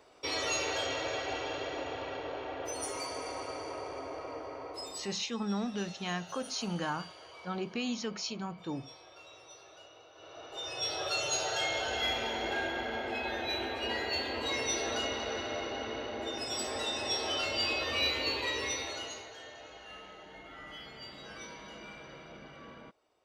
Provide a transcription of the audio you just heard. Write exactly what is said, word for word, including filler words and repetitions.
Ce surnom devient Kotsinga dans les pays occidentaux.